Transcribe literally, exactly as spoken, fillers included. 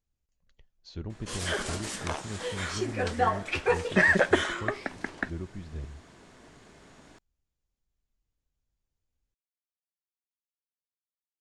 Selon Peter Hexel, l'intonation zéro majeur est une circonstance proche de l'opus Dei.